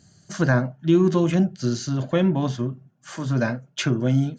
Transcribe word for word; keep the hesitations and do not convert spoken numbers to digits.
副堂刘作轩指使缓播处副处长邱文英